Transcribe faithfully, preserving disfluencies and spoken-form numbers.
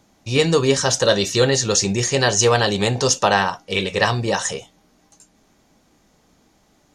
Siguiendo viejas tradiciones, los indígenas llevan alimentos para el gran viaje.